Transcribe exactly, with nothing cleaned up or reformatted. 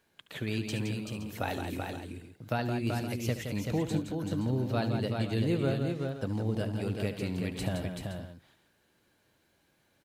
Creating value. Value is exceptionally important. The more value that you deliver, the more that you'll get in return.